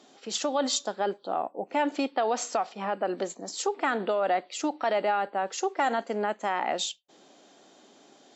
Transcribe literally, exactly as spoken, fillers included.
في شغل اشتغلته وكان في توسع في هذا البزنس، شو كان دورك؟ شو قراراتك؟ شو كانت النتائج؟